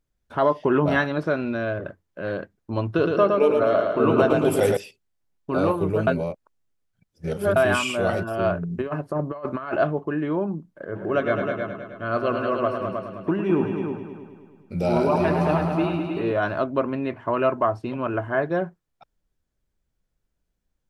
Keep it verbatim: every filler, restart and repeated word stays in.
اصحابك كلهم يعني لا، مثلا آه، آه، في منطقتك ولا كلهم كلهم قد؟ دفعتي. اه كلهم كلهم قد. آه، يعني في لا يا عم، فيش واحد أنا فيهم. في واحد صاحبي بيقعد معاه على القهوه كل يوم آه، في اولى جامعه، يعني اصغر مني باربع سنين كل يوم. ده وواحد صاحبي آه، يعني اكبر مني بحوالي اربع سنين ولا حاجه،